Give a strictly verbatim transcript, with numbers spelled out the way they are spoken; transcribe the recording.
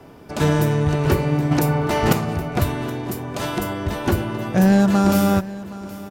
Am I